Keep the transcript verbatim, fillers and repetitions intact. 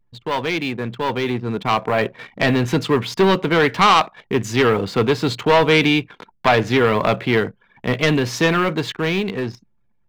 twelve eighty, then twelve eighty is in the top right. And then since we're still at the very top, it's zero. So this is twelve eighty by zero up here. And in the center of the screen is